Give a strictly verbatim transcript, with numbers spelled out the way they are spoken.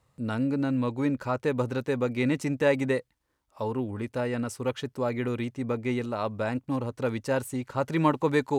ನಂಗ್ ನನ್ ಮಗುವಿನ್ ಖಾತೆ ಭದ್ರತೆ ಬಗ್ಗೆನೇ ಚಿಂತೆ ಆಗಿದೆ. ಅವ್ರು ಉಳಿತಾಯನ ಸುರಕ್ಷಿತ್ವಾಗಿಡೋ ರೀತಿ ಬಗ್ಗೆಯೆಲ್ಲ ಬ್ಯಾಂಕ್ನೋರ್ ಹತ್ರ ವಿಚಾರ್ಸಿ ಖಾತ್ರಿ ಮಾಡ್ಕೋಬೇಕು.